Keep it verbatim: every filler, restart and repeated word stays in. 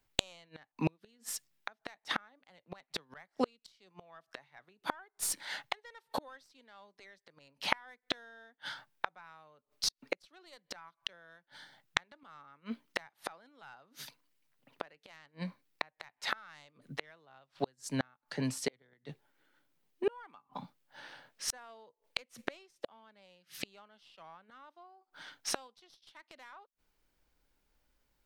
in movies of that time, and it went directly to more of the heavy parts. And then, of course, you know, there's the main character about, it's really a doctor and a mom that fell in love. But again, at that time, their love was not considered normal. So it's based on a Fiona Shaw novel. So just check it out.